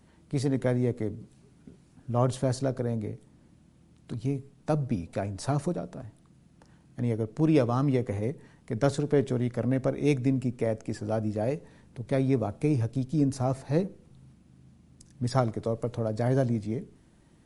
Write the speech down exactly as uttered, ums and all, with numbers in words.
किसी ने कह दिया कि लॉर्ड्स फैसला करेंगे, तो ये तब भी क्या इंसाफ हो जाता है? यानी अगर पूरी आवाम यह कहे कि दस रुपये चोरी करने पर एक दिन की कैद की सज़ा दी जाए, तो क्या ये वाकई हकीकी इंसाफ है? मिसाल के तौर पर थोड़ा जायज़ा लीजिए